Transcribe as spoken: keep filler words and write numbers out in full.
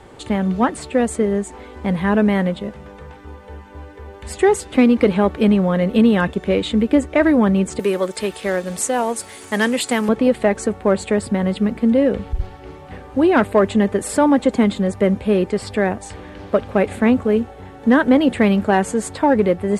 understand what stress is and how to manage it. Stress training could help anyone in any occupation because everyone needs to be able to take care of themselves and understand what the effects of poor stress management can do. We are fortunate that so much attention has been paid to stress, but quite frankly, not many training classes targeted this